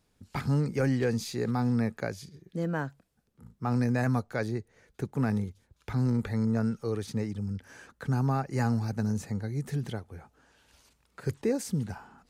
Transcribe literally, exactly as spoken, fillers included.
박열련 씨의 막내까지 내막 막내 내막까지 듣고 나니 방백년 어르신의 이름은 그나마 양호하다는 생각이 들더라고요. 그때였습니다.